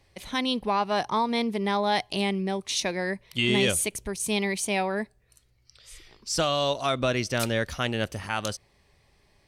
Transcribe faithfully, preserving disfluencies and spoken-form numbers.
with honey, guava, almond, vanilla, and milk sugar. Yeah. Nice six percent or sour. So our buddies down there kind enough to have us